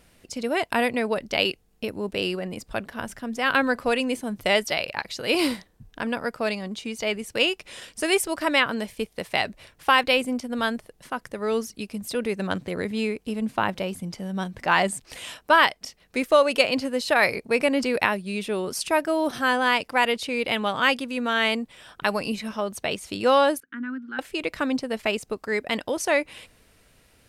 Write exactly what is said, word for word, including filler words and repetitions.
to do it. I don't know what date it will be when this podcast comes out. I'm recording this on Thursday, actually. I'm not recording on Tuesday this week. So this will come out on the fifth of February. Five days into the month. Fuck the rules. You can still do the monthly review even five days into the month, guys. But before we get into the show, we're going to do our usual struggle, highlight, gratitude. And while I give you mine, I want you to hold space for yours. And I would love for you to come into the Facebook group and also